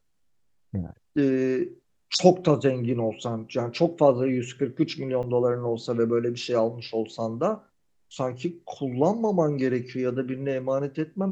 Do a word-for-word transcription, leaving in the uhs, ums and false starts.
Evet. Ee, çok da zengin olsan, yani çok fazla yüz kırk üç milyon doların olsa ve böyle bir şey almış olsan da sanki kullanmaman gerekiyor ya da birine emanet etmem